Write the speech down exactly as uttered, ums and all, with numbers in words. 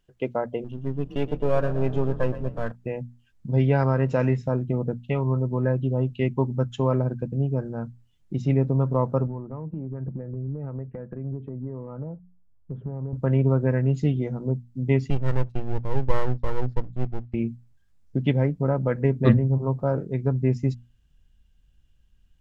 के काटेंगे, क्योंकि केक तो यार अंग्रेजों के टाइप में काटते हैं। भैया हमारे चालीस साल के हो रखे हैं, उन्होंने बोला है कि भाई केक को बच्चों वाला हरकत नहीं करना। इसीलिए तो मैं प्रॉपर बोल रहा हूँ कि इवेंट प्लानिंग में हमें कैटरिंग जो चाहिए होगा ना, उसमें हमें पनीर वगैरह नहीं चाहिए, हमें देसी खाना चाहिए भाई, दाल चावल सब्जी रोटी। क्योंकि भाई थोड़ा बर्थडे तो प्लानिंग हम लोग का एकदम देसी।